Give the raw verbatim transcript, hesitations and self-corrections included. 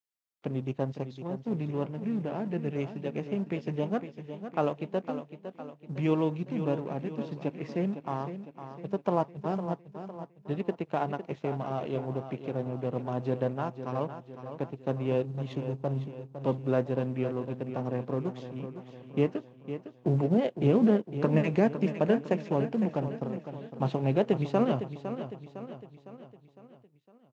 Pendidikan seksual tuh di luar negeri udah ada dari sejak S M P. Sedangkan kalau kita kalau kita kalau biologi tuh baru ada tuh sejak S M A. Itu telat banget. Jadi ketika anak S M A yang udah pikirannya udah remaja dan nakal, ketika dia disuguhkan pembelajaran biologi tentang reproduksi, ya itu hubungannya ya udah ke negatif. Padahal seksual itu bukan masuk negatif. Misalnya